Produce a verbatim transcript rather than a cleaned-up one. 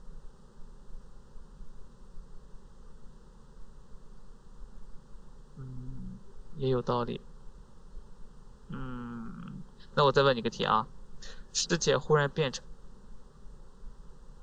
嗯，也有道理。嗯，那我再问你个题啊，世界忽然变成